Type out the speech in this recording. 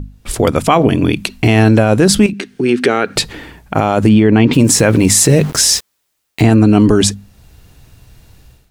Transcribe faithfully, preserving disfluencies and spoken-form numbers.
for the following week. And uh, this week, we've got uh, the year nineteen seventy-six and the numbers